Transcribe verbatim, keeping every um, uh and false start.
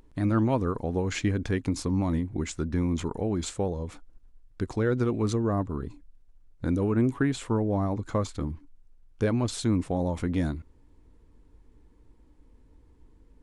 and their mother, although she had taken some money, which the Dunes were always full of, declared that it was a robbery, and though it increased for a while the custom, that must soon fall off again.